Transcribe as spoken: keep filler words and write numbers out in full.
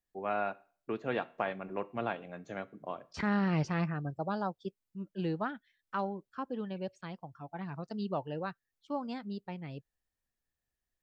ดูว่ารูทที่เราอยากไปมันลดเมื่อไหร่อย่างนั้นใช่ไหมคุณออยใช่ใช่ค่ะเหมือนกับว่าเราคิดหรือว่าเอาเข้าไปดูในเว็บไซต์ของเขาก็ได้ค่ะเขาจะมีบอกเลยว่าช่วงเนี้ยมีไปไหน